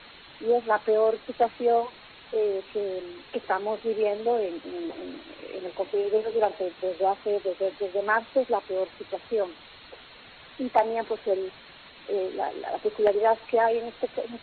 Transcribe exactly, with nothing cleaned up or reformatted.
y es la peor situación eh, que, que estamos viviendo en, en, en el conflicto durante desde hace desde, desde marzo. Es la peor situación, y también pues el, eh, la, la peculiaridad que hay en este, en